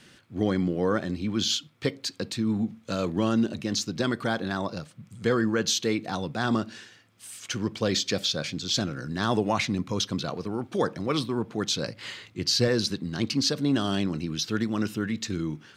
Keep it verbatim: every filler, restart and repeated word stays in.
Roy Moore, and he was picked to uh, run against the Democrat in a very red state, Alabama, to replace Jeff Sessions as senator. Now the Washington Post comes out with a report. And what does the report say? It says that in nineteen seventy-nine, when he was thirty-one or thirty-two,